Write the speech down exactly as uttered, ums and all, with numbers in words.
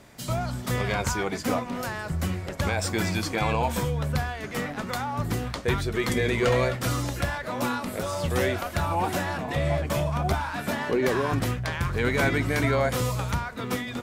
We'll go and see what he's got. Masker's just going off. Heaps of big netty guy. That's three. What do you got, Ron? Here we go, big netty guy.